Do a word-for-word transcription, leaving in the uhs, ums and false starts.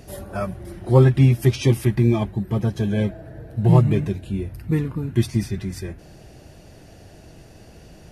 Quality fixture fitting आपको पता चल रहा है बहुत बेहतर की है बिल्कुल पिछली सिटी से।